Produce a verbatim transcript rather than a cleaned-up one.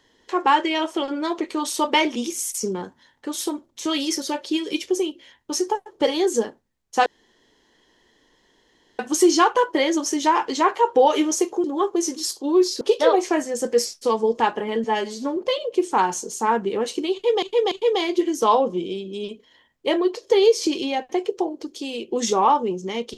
acabada e ela falando, não, porque eu sou belíssima, porque eu sou, sou isso, eu sou aquilo. E tipo assim, você tá presa, sabe? Você já tá presa, você já, já acabou e você continua com esse discurso. O que que vai Não, fazer essa pessoa voltar pra realidade? Não tem o que faça, sabe? Eu acho que nem remédio, remédio resolve. E, e é muito triste. E até que ponto que os jovens, né, que